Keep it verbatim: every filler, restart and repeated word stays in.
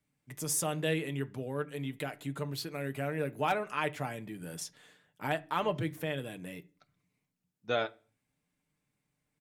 it's a Sunday and you're bored and you've got cucumbers sitting on your counter. You're like, why don't I try and do this? I, I'm a big fan of that, Nate. The